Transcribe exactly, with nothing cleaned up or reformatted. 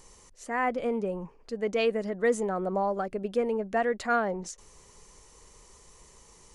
Sad ending to the day that had risen on them all like a beginning of better times.